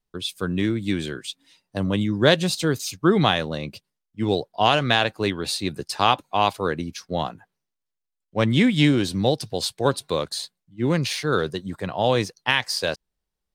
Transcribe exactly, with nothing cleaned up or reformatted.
for new users. And when you register through my link, you will automatically receive the top offer at each one. When you use multiple sports books, you ensure that you can always access